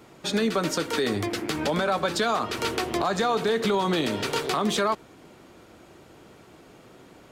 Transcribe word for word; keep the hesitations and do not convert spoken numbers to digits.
नहीं बन सकते। ओ मेरा बच्चा, आ जाओ देख लो हमें, हम शराब